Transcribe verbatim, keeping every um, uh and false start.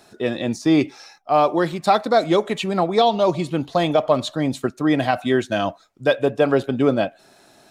and, and see uh, where he talked about Jokic. You know, we all know he's been playing up on screens for three and a half years now that, that Denver has been doing that.